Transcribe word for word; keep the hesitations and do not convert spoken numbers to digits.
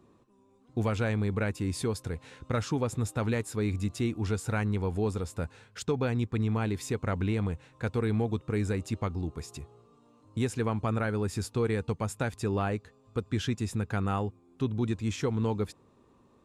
Уважаемые братья и сестры, прошу вас наставлять своих детей уже с раннего возраста, чтобы они понимали все проблемы, которые могут произойти по глупости. Если вам понравилась история, то поставьте лайк, подпишитесь на канал, тут будет еще много всего.